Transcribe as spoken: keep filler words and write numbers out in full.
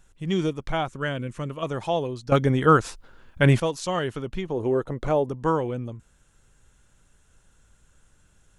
He knew that the path ran in front of other hollows dug in the earth, and he felt sorry for the people who were compelled to burrow in them.